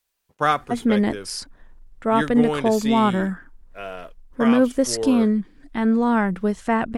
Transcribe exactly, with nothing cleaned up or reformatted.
prop perspective, Five minutes. Drop into cold see, water. Uh, Remove the skin and lard with fat